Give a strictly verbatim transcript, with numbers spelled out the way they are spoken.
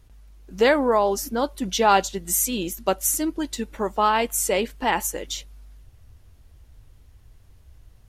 Their role is not to judge the deceased but simply to provide safe passage.